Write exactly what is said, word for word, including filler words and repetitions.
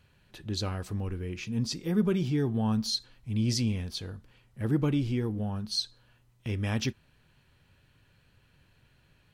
desire for motivation. And see, everybody here wants an easy answer. Everybody here wants a magic